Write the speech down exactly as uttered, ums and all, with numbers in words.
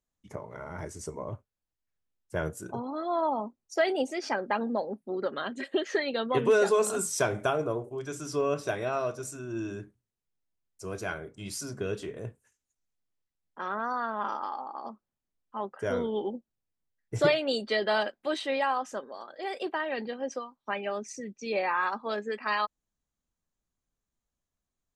系统啊，还是什么这样子。哦，所以你是想当农夫的吗？这是一个梦也不能说是想吗？想当农夫，就是说想要就是怎么讲与世隔绝啊，好这样。酷！所以你觉得不需要什么？因为一般人就会说环游世界啊，或者是他要